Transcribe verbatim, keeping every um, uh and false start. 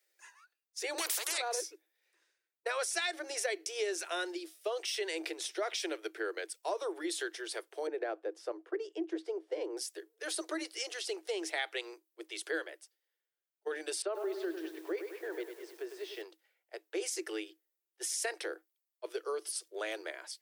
See what sticks? Now, aside from these ideas on the function and construction of the pyramids, other researchers have pointed out that some pretty interesting things, there, there's some pretty interesting things happening with these pyramids. According to some researchers, the Great Pyramid is positioned at basically the center of the Earth's landmass.